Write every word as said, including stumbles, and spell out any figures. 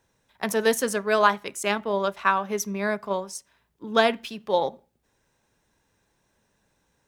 And so this is a real life example of how his miracles led people